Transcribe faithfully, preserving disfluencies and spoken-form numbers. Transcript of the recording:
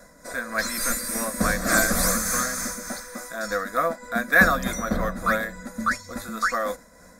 And my defense will have my advantage for time. And there we go. And then I'll use my sword play, which is a spiral